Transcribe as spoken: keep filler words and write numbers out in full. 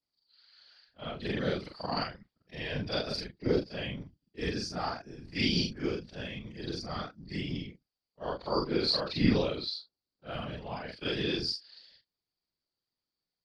uh, getting rid of the crime. And that's a good thing. It is not the good thing. It is not the our purpose, our telos um, in life. That is